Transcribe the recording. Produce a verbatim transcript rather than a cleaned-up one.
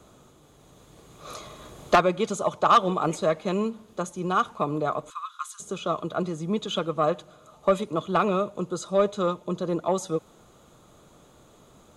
Dabei geht es auch darum anzuerkennen, dass die Nachkommen der Opfer rassistischer und antisemitischer Gewalt häufig noch lange und bis heute unter den Auswirkungen